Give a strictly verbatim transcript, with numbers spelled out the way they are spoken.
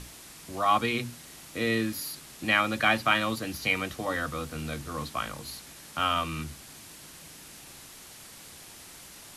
Robbie is now in the guys' finals, and Sam and Tori are both in the girls' finals. Um,